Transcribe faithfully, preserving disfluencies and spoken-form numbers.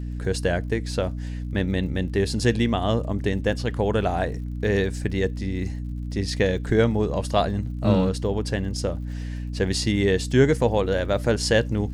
køre stærkt, ikke? Så, men, men, men det er sådan set lige meget, om det er en dansk rekord eller ej, øh, fordi at de, de skal køre mod Australien og mm. Storbritannien, så, så jeg vil sige, styrkeforholdet er i hvert fald sat nu.